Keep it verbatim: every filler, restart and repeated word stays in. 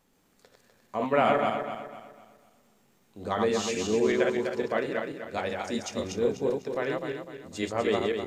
আমরা গানের সুরও এটা করতে পারি, গায়ত্রী ছন্দেও করতে পারি, যেভাবে